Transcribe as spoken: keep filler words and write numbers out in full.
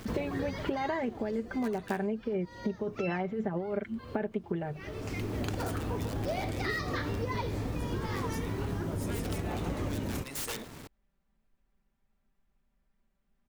Estoy muy clara de cuál es como la carne que tipo te da ese sabor particular.